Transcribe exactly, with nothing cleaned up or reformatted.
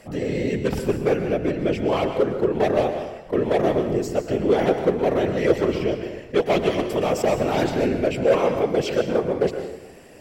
بث بالمجموعه الكل كل مره كل مره بدي يستقيل واحد كل مره انه يخرج يقعد يحط في العصا في العجله المجموعه ما فماش خدمه ما فماش